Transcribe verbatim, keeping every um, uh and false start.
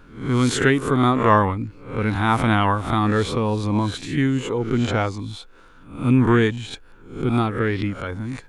We went straight for Mount Darwin, but in half an hour found ourselves amongst huge open chasms, unbridged, but not very deep, I think.